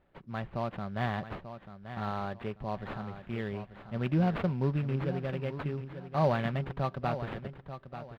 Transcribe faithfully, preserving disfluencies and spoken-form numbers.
my thoughts on that. Uh, Jake Paul versus Tommy Fury, and we do have some movie news that we gotta get to. Oh, and I meant to talk about this.